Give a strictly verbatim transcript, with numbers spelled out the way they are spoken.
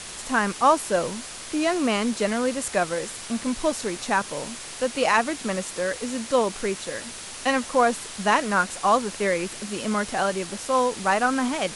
This time also, the young man generally discovers, in compulsory chapel, that the average minister is a dull preacher. And of course, that knocks all the theories of the immortality of the soul right on the head.